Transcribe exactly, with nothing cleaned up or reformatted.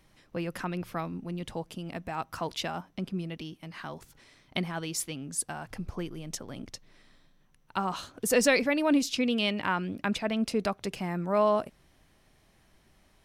where you're coming from when you're talking about culture and community and health and how these things are completely interlinked. Oh, so, so for anyone who's tuning in, um, I'm chatting to Doctor Cam Raw.